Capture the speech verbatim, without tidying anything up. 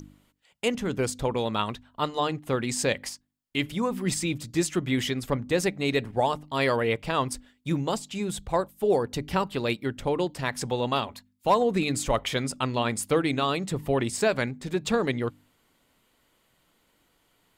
Enter this total amount on line thirty-six. If you have received distributions from designated Roth I R A accounts, you must use Part four to calculate your total taxable amount. Follow the instructions on lines thirty-nine to forty-seven to determine your